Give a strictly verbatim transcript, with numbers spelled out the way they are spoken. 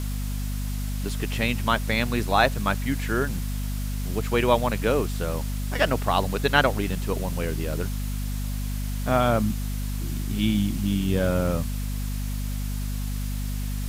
this could change my family's life and my future, and which way do I want to go? So I got no problem with it, and I don't read into it one way or the other. Um, he he uh,